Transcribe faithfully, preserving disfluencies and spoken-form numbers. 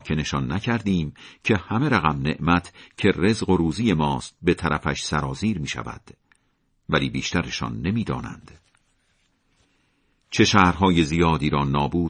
که نشان نکردیم که همه رقم نعمت که رزق و روزی ماست به طرفش سرازیر می شود، ولی بیشترشان نمی دانند. چه شهرهای زیادی را نابود